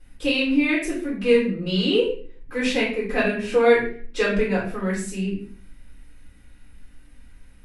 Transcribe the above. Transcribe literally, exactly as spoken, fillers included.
Came here to forgive me? Grushenka cut him short, jumping up from her seat.